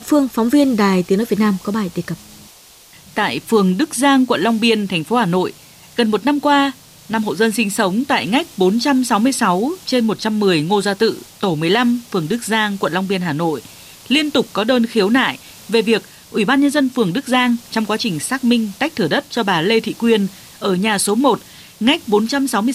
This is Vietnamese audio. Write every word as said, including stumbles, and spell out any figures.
Phương, phóng viên Đài Tiếng nói Việt Nam có bài đề cập. Tại phường Đức Giang, quận Long Biên, thành phố Hà Nội, gần một năm qua, năm hộ dân sinh sống tại ngách bốn trăm sáu mươi sáu trên một trăm mười Ngô Gia Tự, tổ mười lăm, phường Đức Giang, quận Long Biên, Hà Nội, liên tục có đơn khiếu nại về việc Ủy ban Nhân dân phường Đức Giang trong quá trình xác minh tách thửa đất cho bà Lê Thị Quyên ở nhà số một, ngách bốn trăm sáu mươi